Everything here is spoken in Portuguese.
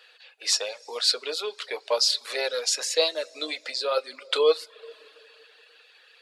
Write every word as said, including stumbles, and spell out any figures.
Isso é ouro sobre azul, porque eu posso ver essa cena no episódio no todo